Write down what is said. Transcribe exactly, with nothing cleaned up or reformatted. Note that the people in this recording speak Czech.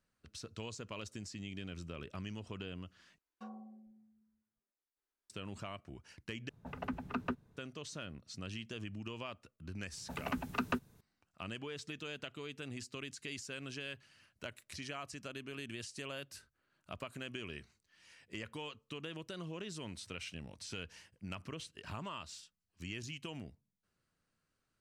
Toho se Palestinci nikdy nevzdali. A mimochodem, stranu chápu. Teď tento sen snažíte vybudovat dneska. A nebo jestli to je takový ten historický sen, že tak křižáci tady byli dvě stě let a pak nebyli. Jako to jde o ten horizont strašně moc. Naprosto Hamas věří tomu,